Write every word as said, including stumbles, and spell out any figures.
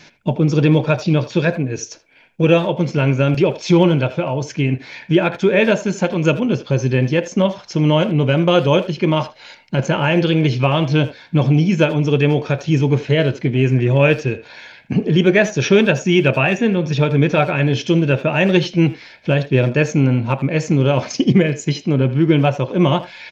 ob unsere Demokratie noch zu retten ist oder ob uns langsam die Optionen dafür ausgehen. Wie aktuell das ist, hat unser Bundespräsident jetzt noch zum neunten November deutlich gemacht, als er eindringlich warnte, noch nie sei unsere Demokratie so gefährdet gewesen wie heute. Liebe Gäste, schön, dass Sie dabei sind und sich heute Mittag eine Stunde dafür einrichten, vielleicht währenddessen ein Happen essen oder auch die E-Mails sichten oder bügeln, was auch immer.